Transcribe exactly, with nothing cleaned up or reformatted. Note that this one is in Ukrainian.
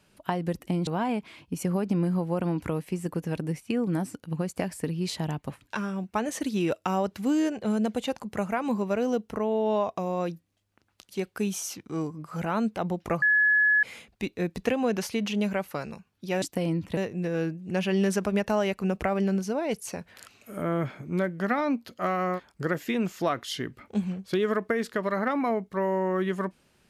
Альберт Ейнштейн. І сьогодні ми говоримо про фізику твердих тіл. У нас в гостях Сергій Шарапов. А, пане Сергію, а от ви на початку програми говорили про о, якийсь грант або програму підтримує дослідження графену. Я, на жаль, не запам'ятала, як воно правильно називається. Не грант, а графін флагшип. Угу. Це європейська програма про європейську